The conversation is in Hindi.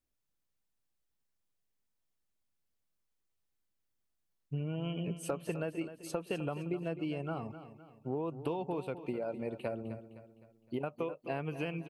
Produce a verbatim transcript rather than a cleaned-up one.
हम्म सबसे नदी सबसे लंबी नदी है ना, वो दो हो सकती है यार मेरे ख्याल में। या तो अमेजन